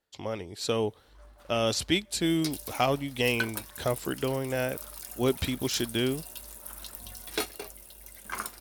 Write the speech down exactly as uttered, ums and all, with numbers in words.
money. So uh, speak to how you gain comfort doing that, what people should do.